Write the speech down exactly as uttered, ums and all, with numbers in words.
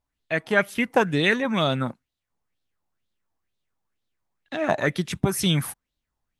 É que a fita dele, mano, é, é que tipo assim.